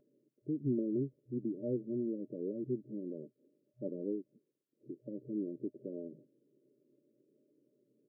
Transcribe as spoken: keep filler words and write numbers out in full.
Certain moments she beheld him like a lighted candle, at others she felt him like a cloud.